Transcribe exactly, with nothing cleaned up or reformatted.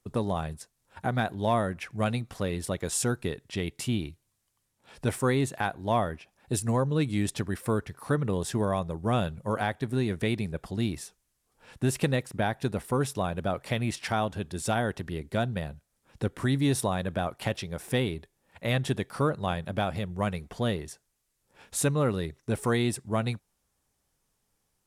with the lines, "I'm at large running plays like a circuit J T." The phrase "at large" is normally used to refer to criminals who are on the run or actively evading the police. This connects back to the first line about Kenny's childhood desire to be a gunman, the previous line about catching a fade, and to the current line about him running plays. Similarly, the phrase running